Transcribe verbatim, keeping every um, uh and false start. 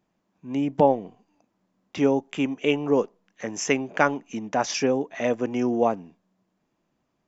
Nibong, Teo Kim Eng Road and Sengkang Industrial Avenue one